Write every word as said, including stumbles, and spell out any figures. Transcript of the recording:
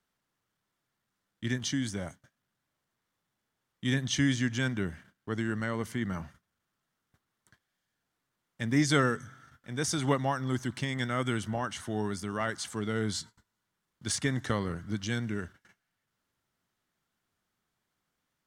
You didn't choose that. You didn't choose your gender, whether you're male or female. And these are, and this is what Martin Luther King and others marched for, was the rights for those, the skin color, the gender.